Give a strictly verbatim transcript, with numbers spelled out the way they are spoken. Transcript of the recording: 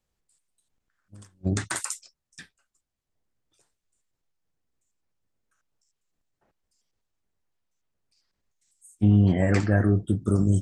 Uhum. Sim, era o garoto prometido.